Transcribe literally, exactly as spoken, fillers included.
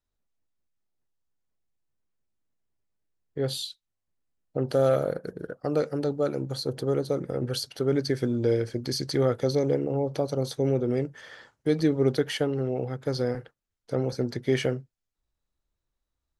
يس. انت عندك عندك بقى الامبرسبتابيلتي الامبرسبتابيلتي في ال في الدي سي تي وهكذا، لان هو بتاع ترانسفورم دومين، بيدي بروتكشن وهكذا يعني، تعمل اوثنتيكيشن.